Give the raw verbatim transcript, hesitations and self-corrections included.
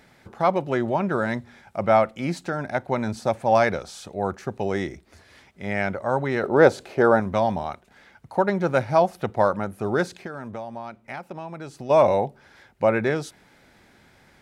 You're probably wondering about Eastern equine encephalitis, or triple E, and are we at risk here in Belmont? According to the health department, the risk here in Belmont at the moment is low, but it is